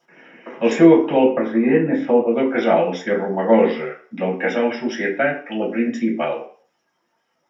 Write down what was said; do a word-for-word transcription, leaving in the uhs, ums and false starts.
El seu actual president és Salvador Casals i Romagosa, del Casal Societat La Principal.